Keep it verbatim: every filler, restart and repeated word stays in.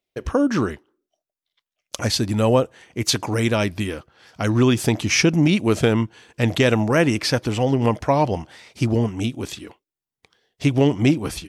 perjury. I said, you know what? It's a great idea. I really think you should meet with him and get him ready, except there's only one problem. He won't meet with you. He won't meet with you.